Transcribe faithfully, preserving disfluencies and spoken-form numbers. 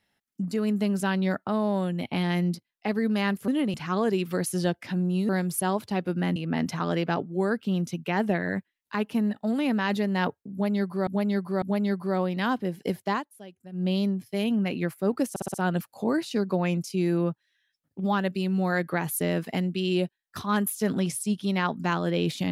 doing things on your own and every man for community mentality versus a commune for himself type of mentality about working together. I can only imagine that when you're grow when you're grow when you're growing up, if if that's like the main thing that you're focused on, of course you're going to want to be more aggressive and be constantly seeking out validation